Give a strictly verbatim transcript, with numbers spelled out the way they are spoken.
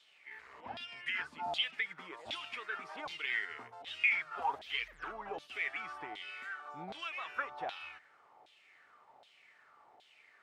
diecisiete y dieciocho de diciembre. Y porque tú lo pediste, nueva fecha.